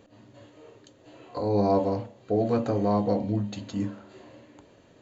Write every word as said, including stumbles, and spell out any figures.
лава пол это лава мультики